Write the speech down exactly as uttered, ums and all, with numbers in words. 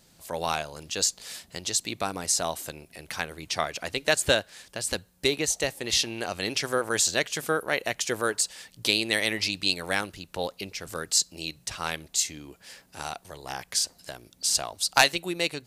for a while and just and just be by myself and, and kind of recharge. I think that's the that's the biggest definition of an introvert versus extrovert, right? Extroverts gain their energy being around people. Introverts need time to uh, relax themselves. I think we make a